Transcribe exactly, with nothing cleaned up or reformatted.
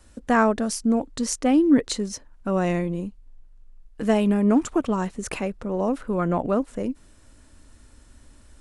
But thou dost not disdain riches, O Ione. They know not what life is capable of who are not wealthy.